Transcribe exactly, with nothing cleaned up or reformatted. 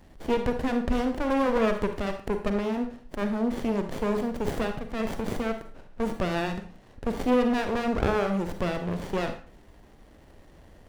She had become painfully aware of the fact that the man for whom she had chosen to sacrifice herself was bad, but she had not learned all his badness yet.